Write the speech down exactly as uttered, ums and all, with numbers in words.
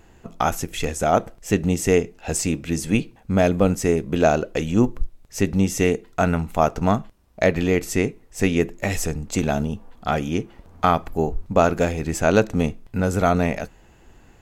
Asif Shahzad, Sydney से Haseeb Rizvi, Melbourne से Bilal Ayub, Sydney से अनम फातिमा, एडिलेड से सैयद अहसन जिलानी। आइए आपको बारगाह रिसालत में नजराना